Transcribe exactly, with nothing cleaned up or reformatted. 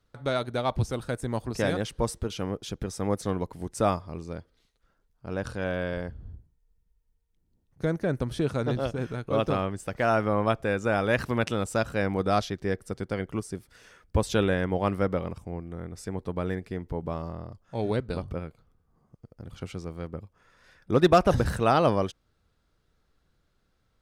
בהגדרה פוסל חצי מהאוכלוסייה? כן, יש פוסט שפרסמו אצלנו בקבוצה על זה. על איך... כן, כן, תמשיך. לא, אתה מסתכל עליי במבט זה, על איך באמת לנסח מודעה שהיא תהיה קצת יותר אינקלוסיב. פוסט של מורן ובר, אנחנו נשים אותו בלינקים פה בפרק. או ובר. אני חושב שזה ובר. לא דיברת בכלל, אבל...